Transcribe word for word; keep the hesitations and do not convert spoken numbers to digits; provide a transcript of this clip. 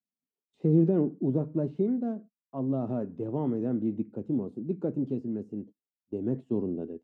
Şehirden uzaklaşayım da Allah'a devam eden bir dikkatim olsun. Dikkatim kesilmesin demek zorunda dedi.